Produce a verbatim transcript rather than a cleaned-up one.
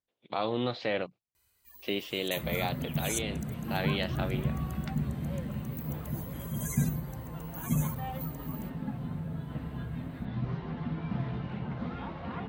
Va uno cero. Sí, sí, le pegaste, está bien. Sabía, sabía.